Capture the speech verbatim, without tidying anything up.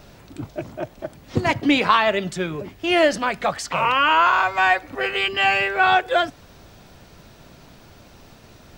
Let me hire him too. Here's my coxcomb. Ah, my pretty neighbor, just